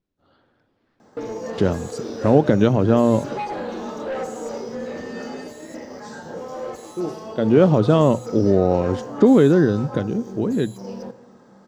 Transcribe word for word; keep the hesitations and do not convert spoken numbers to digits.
这样子。然后我感觉好像，感觉好像我周围的人，感觉我也